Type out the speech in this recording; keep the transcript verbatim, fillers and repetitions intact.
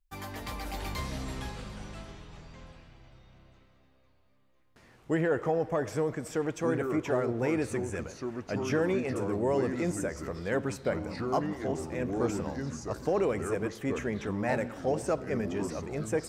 We're here at Como Park Zoo and Conservatory to feature our latest exhibit, a journey into the world of insects from their perspective, up close and personal. A photo exhibit featuring dramatic close-up images of insects